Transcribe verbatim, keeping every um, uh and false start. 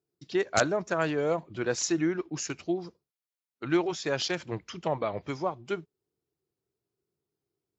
à l'intérieur de la cellule où se trouve l'EuroCHF, donc tout en bas. On peut voir deux